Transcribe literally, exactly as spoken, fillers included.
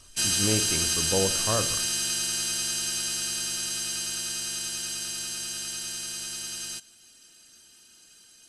He's making for Bullock Harbor.